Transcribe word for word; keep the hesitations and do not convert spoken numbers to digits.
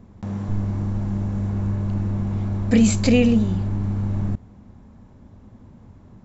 пристрели